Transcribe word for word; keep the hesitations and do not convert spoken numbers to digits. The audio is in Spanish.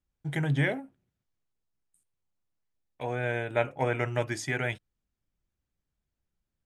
que nos llega? ¿O de, la- o de los noticieros en